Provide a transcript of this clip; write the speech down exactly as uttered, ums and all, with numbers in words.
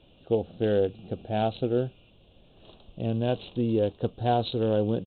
picofarad capacitor, and that's the uh, capacitor I went